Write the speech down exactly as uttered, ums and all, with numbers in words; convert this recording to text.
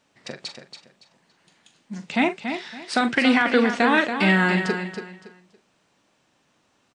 Okay, so I'm pretty happy with that, and